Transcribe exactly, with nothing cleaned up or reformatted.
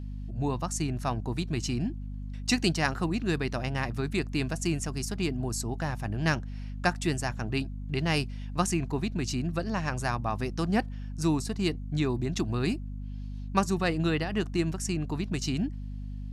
mua vaccine phòng Covid mười chín. Trước tình trạng không ít người bày tỏ e ngại với việc tiêm vaccine sau khi xuất hiện một số ca phản ứng nặng, các chuyên gia khẳng định đến nay vaccine Covid mười chín vẫn là hàng rào bảo vệ tốt nhất dù xuất hiện nhiều biến chủng mới. Mặc dù vậy, người đã được tiêm vaccine Covid mười chín